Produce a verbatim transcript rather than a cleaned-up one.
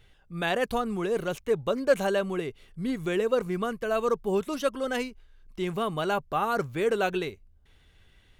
मॅरेथॉनमुळे रस्ते बंद झाल्यामुळे मी वेळेवर विमानतळावर पोहोचू शकलो नाही तेव्हा मला पार वेड लागले.